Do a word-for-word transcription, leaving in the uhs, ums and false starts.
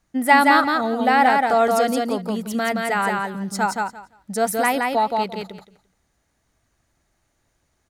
जामा औँला र तर्जनीको बीचमा जाल हुन्छ, जसलाई पकेट